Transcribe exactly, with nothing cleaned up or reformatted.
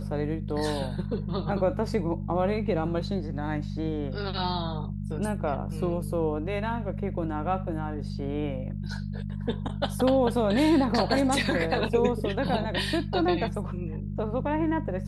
されるとなんか私悪いけどあんまり信じてないし、あそうですね、なんかそうそう、うん、でなんか結構長くなるしそうそうね、なんかわかりますそうそう、だからなんかずっとなんかそこ、うん、そこら辺になったら